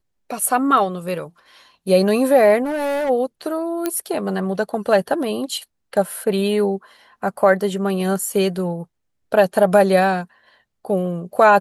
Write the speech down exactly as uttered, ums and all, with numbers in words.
passar mal no verão. E aí no inverno é outro esquema, né? Muda completamente, fica frio, acorda de manhã cedo para trabalhar com